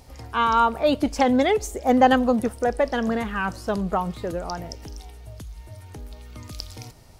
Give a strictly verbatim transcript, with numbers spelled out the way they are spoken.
um, eight to ten minutes, and then I'm going to flip it and I'm going to have some brown sugar on it.